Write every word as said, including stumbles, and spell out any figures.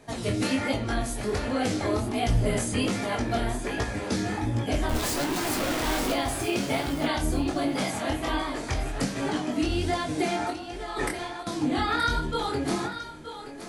Te pide más, tu cuerpo necesita paz. Deja tu sombra sola y así tendrás un buen despertar. La vida te pide una oportunidad.